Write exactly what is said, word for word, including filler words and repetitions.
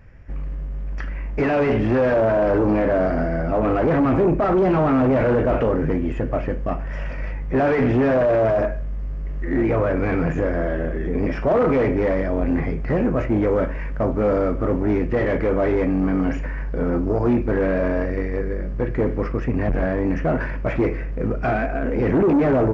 Y la vez non era avant la guerra, ma un pa bien avant la guerra de catorze, qui se passait pas. I la vez hi havia més una escola que hi havia Hitler, perquè hi havia qualque proprietera que veien més boi perquè pues così n'era una escola, perquè és lluny de